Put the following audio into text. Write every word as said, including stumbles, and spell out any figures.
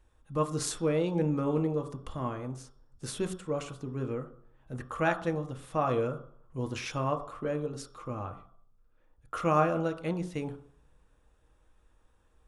Above the swaying and moaning of the pines, the swift rush of the river, and the crackling of the fire rose a sharp, querulous cry. A cry unlike anything